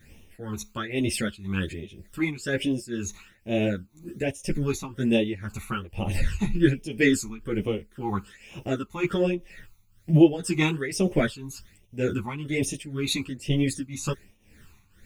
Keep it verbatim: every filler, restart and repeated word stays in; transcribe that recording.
performance by any stretch of the imagination. Three interceptions is uh, that's typically something that you have to frown upon to basically put it forward. Uh, the play calling will once again raise some questions. The the running game situation continues to be something